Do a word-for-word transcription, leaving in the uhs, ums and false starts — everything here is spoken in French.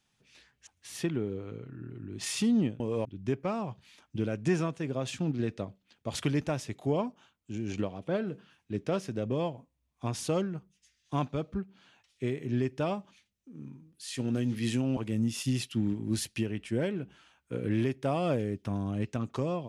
C'est le, le, le signe de départ de la désintégration de l'État. Parce que l'État, c'est quoi? je, je le rappelle, l'État, c'est d'abord un sol, un peuple, et l'État, si on a une vision organiciste ou, ou spirituelle, euh, l'État est un, est un corps